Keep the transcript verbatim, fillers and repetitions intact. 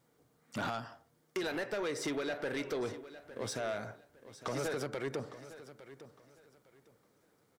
Ajá. Y la neta, güey, sí huele a perrito, güey. O sea... ¿Cómo es que ese perrito?